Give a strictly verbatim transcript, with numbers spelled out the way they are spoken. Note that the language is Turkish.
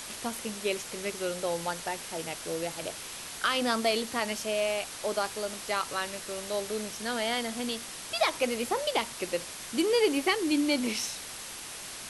multitasking'i geliştirmek zorunda olmaktan kaynaklı oluyor. Hani aynı anda elli tane şeye odaklanıp cevap vermek zorunda olduğun için, ama yani hani bir dakika dediysem bir dakikadır. Dinle dediysem dinledir.